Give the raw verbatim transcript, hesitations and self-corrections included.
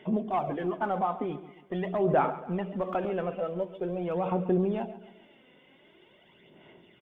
مقابل انه انا بعطيه اللي اودع نسبه قليله مثلا نص في المية واحد في المية